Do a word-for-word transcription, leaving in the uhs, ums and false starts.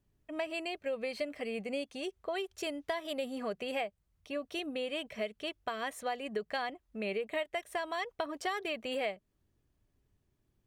महीने प्रोविज़न खरीदने की कोई चिंता ही नहीं होती है, क्योंकि मेरे घर के पास वाली दुकान मेरे घर तक सामान पहुँचा देती है।